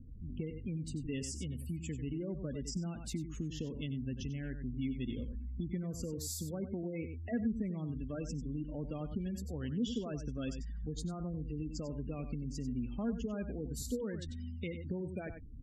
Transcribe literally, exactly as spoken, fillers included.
get into this in a future video, but it's not too crucial in the generic review video. You can also swipe away everything on the device and delete all documents, or initialize device, which not only deletes all the documents in the hard drive or the storage, it goes back